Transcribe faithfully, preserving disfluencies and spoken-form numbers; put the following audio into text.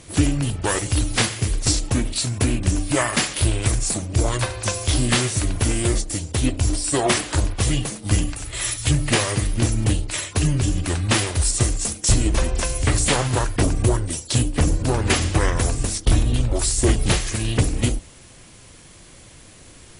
Anybody can get this bitchin', baby, I can. Someone who cares and dares to get me so completely. You got it in me, you need a male sensitivity. Cause I'm not the one to keep you running around, scheme or say you dream.